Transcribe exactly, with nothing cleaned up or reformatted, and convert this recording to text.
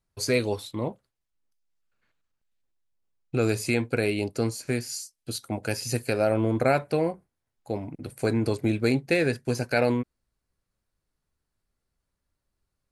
los egos, ¿no? Lo de siempre. Y entonces, pues como que así se quedaron un rato, como fue en dos mil veinte. Después sacaron